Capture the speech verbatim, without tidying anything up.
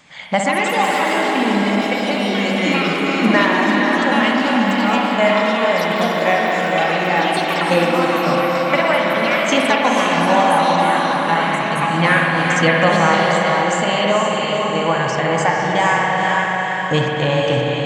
La cerveza nada, mucho más no dentro de encontrar la vida el gusto. Pero bueno, si está como de moda ahora acá en Argentina, en ciertos bares de cero, de bueno, cerveza pirata, este, que